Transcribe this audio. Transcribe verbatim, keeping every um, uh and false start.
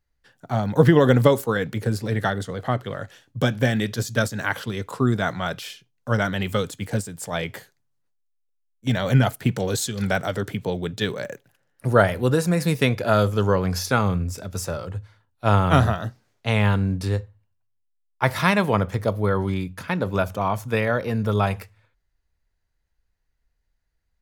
Um, or people are going to vote for it because Lady Gaga is really popular, but then it just doesn't actually accrue that much or that many votes because it's like, you know, enough people assume that other people would do it. Right. Well, this makes me think of the Rolling Stones episode. Um, uh-huh. And I kind of want to pick up where we kind of left off there in the like,